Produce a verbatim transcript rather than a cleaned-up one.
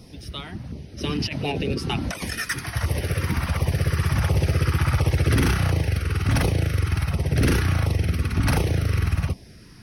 Good star. Sound check natin yung stock.